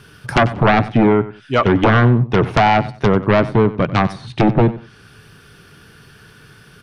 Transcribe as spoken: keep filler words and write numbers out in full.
cusp last year. Yep. They're young, they're fast, they're aggressive, but not stupid.